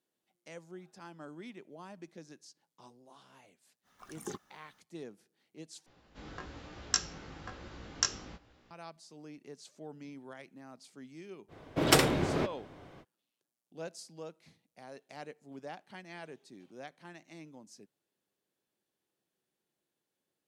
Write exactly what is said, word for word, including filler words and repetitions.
every time I read it. Why? Because it's alive. It's active. It's not obsolete. It's for me right now. It's for you. So let's look at, at it with that kind of attitude, with that kind of angle, and say,